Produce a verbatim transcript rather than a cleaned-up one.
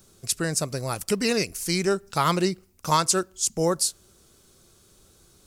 Experience something live. Could be anything. Theater, comedy, concert, sports.